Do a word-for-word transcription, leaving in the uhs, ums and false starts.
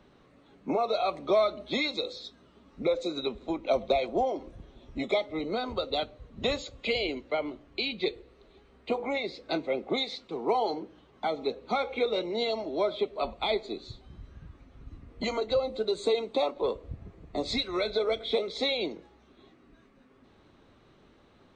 Mother of God, Jesus, blessed is the fruit of thy womb. You got to remember that this came from Egypt to Greece, and from Greece to Rome as the Herculaneum worship of Isis. You may go into the same temple and see the resurrection scene.